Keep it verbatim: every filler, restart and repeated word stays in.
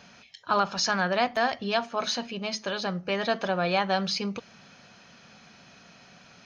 A la façana dreta hi ha força finestres en pedra treballada amb simples obertures.